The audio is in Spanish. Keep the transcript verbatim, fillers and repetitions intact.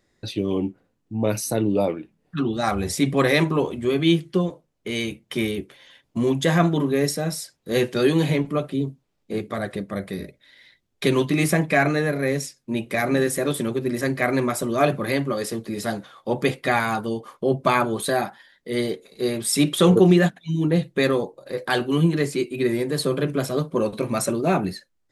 alimentación más saludable. Saludable. Sí, por ejemplo, yo he visto eh, que muchas hamburguesas, eh, te doy un ejemplo aquí eh, para que, para que, que no utilizan carne de res ni carne de cerdo, sino que utilizan carnes más saludables. Por ejemplo, a veces utilizan o pescado o pavo. O sea, eh, eh, sí son comidas comunes, pero eh, algunos ingresi- ingredientes son reemplazados por otros más saludables.